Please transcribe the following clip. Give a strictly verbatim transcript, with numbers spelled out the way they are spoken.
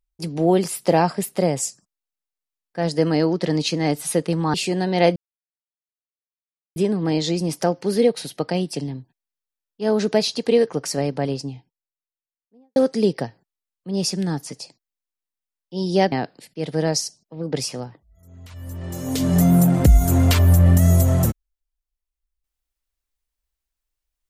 боль, страх и стресс. Каждое мое утро начинается с этой мантры. Еще номер один в моей жизни стал пузырек с успокоительным. Я уже почти привыкла к своей болезни. Меня зовут Лика. Мне семнадцать. И я в первый раз выбросила.